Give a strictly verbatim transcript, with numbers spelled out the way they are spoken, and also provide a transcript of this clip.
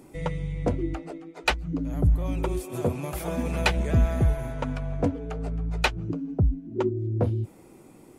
I've gone loose now, my phone, yeah.